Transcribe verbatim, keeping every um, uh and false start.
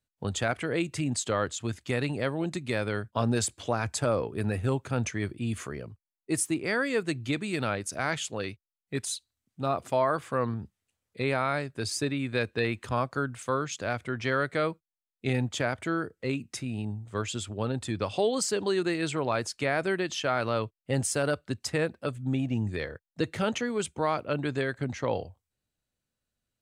Well, in chapter eighteen starts with getting everyone together on this plateau in the hill country of Ephraim. It's the area of the Gibeonites, actually. It's not far from Ai, the city that they conquered first after Jericho. In chapter eighteen, verses one and two, the whole assembly of the Israelites gathered at Shiloh and set up the tent of meeting there. The country was brought under their control.